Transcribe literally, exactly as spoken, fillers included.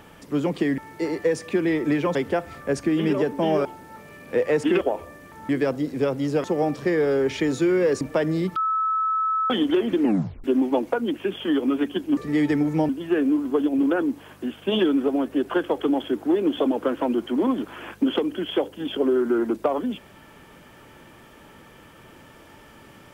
L'explosion qui a eu lieu. Est-ce que les, les gens sur les cas, est-ce que immédiatement, euh, est-ce que vers, vers dix heures, sont rentrés euh, chez eux, est-ce qu'ils paniquent? Oui, il y a eu des, mou des mouvements de panique, c'est sûr. Nos équipes, nous, il y a eu des mouvements. Nous disaient, nous le voyons nous-mêmes ici, nous avons été très fortement secoués. Nous sommes en plein centre de Toulouse. Nous sommes tous sortis sur le, le, le parvis.